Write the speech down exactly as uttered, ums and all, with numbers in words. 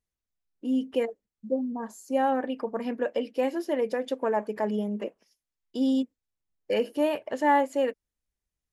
y queda demasiado rico. Por ejemplo, el queso se le echa al chocolate caliente y es que, o sea, se